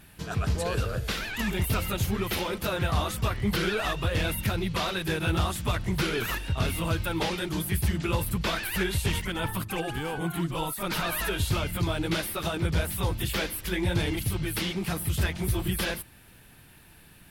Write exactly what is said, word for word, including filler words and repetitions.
Amateure. Du denkst, dass dein schwuler Freund deine Arschbacken will, aber er ist Kannibale, der dein Arschbacken will. Also halt dein Maul, denn du siehst übel aus, du Backfisch. Ich bin einfach dope und überaus fantastisch. Schleife meine Messerreime besser und ich werd's klingen. Ey, mich zu besiegen kannst du stecken, so wie selbst.